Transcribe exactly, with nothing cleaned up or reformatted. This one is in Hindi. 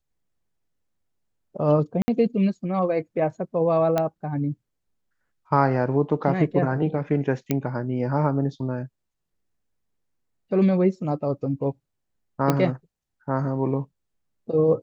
अ, कहीं ना कहीं तुमने सुना होगा एक प्यासा कौवा वाला कहानी। हाँ यार, वो तो सुना काफी है क्या? पुरानी काफी इंटरेस्टिंग कहानी है। हाँ हाँ, मैंने सुना है। चलो मैं वही सुनाता हूँ तुमको। हाँ ठीक है। हाँ। हाँ हाँ, बोलो। तो